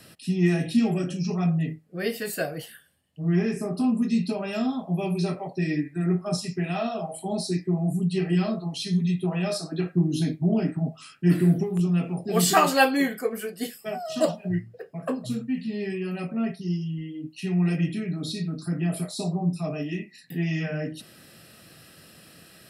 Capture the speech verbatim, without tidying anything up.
qui, à qui on va toujours amener. Oui, c'est ça, oui. Oui, tant que vous dites rien, on va vous apporter. Le principe est là, en France, c'est qu'on vous dit rien. Donc, si vous dites rien, ça veut dire que vous êtes bon et qu'on et qu'on peut vous en apporter. On charge la mule, comme je dis. Voilà, on charge la mule. Par contre, celui qui, il y en a plein qui, qui ont l'habitude aussi de très bien faire semblant de travailler et euh, qui